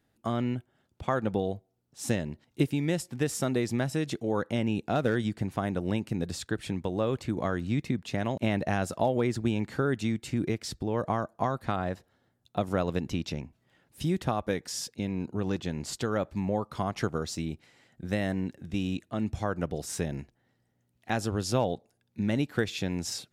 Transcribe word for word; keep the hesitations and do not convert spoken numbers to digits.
unpardonable sin. If you missed this Sunday's message or any other, you can find a link in the description below to our YouTube channel. And as always, we encourage you to explore our archive of relevant teaching. Few topics in religion stir up more controversy than the unpardonable sin. As a result, many Christians